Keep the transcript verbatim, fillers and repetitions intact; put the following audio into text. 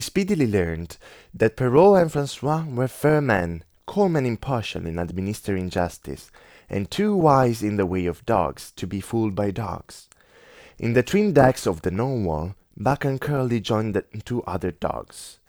speedily learned that Perrault and Francois were fair men, calm and impartial in administering justice, and too wise in the way of dogs to be fooled by dogs. In the twin decks of the Narwhal, Buck and Curly joined the two other dogs,